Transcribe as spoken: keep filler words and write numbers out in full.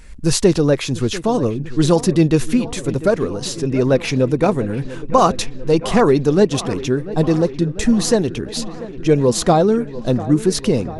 The state elections which followed resulted in defeat for the Federalists in the election of the governor, but they carried the legislature and elected two senators, General Schuyler and Rufus King.